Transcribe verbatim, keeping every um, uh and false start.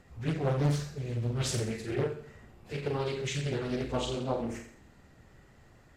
büyük oranda e, bulunma sebebiyet veriyor. Teknolojik bir şekilde hemen yeni parçalarında bulmuş.